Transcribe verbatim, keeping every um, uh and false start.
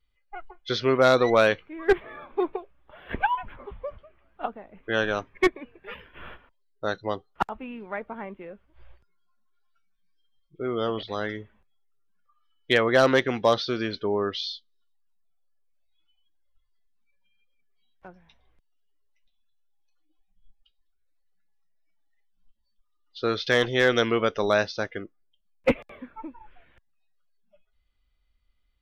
Just move out of the way. Okay. We gotta go. Alright, come on. I'll be right behind you. Ooh, that was laggy. Yeah, we gotta make them bust through these doors. Okay. So stand here and then move at the last second.